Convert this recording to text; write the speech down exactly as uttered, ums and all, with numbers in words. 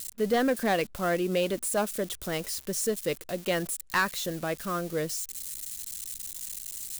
The Democratic Party made its suffrage plank specific against action by Congress.